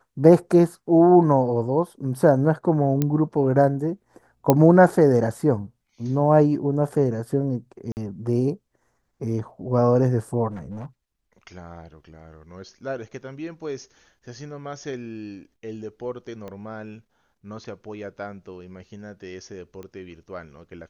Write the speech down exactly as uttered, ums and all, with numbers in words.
ves que es uno o dos, o sea, no es como un grupo grande, como una federación. No hay una federación eh, de eh, jugadores de Fortnite, ¿no? Claro, claro, no es claro, es que también pues se haciendo más el, el deporte normal, no se apoya tanto, imagínate ese deporte virtual, ¿no? Que la